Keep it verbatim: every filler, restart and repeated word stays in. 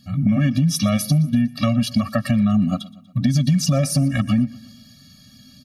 Eine neue Dienstleistung, die, glaube ich, noch gar keinen Namen hat. Und diese Dienstleistung erbringt